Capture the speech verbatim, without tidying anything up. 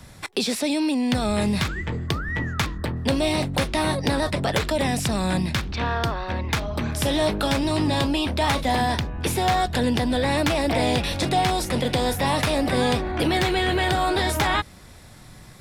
Y yo soy un minón. No me cuesta nada tocar el corazón. Solo con una mirada y se va calentando el ambiente. Yo te busco entre toda esta gente. Dime, dime, dime dónde está.